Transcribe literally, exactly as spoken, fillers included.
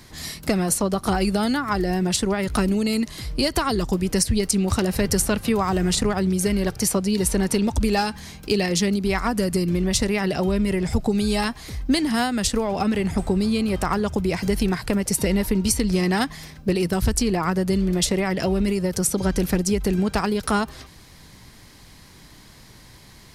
كما صادق أيضا على مشروع قانون يتعلق بتسوية مخالفات الصرف وعلى مشروع الميزان الاقتصادي للسنة المقبلة، إلى جانب عدد من مشاريع الأوامر الحكومية، منها مشروع أمر حكومي يتعلق بأحداث محكمة استئناف بسليانة، بالإضافة إلى عدد من مشاريع الأوامر ذات الصبغة الفردية المتعلقة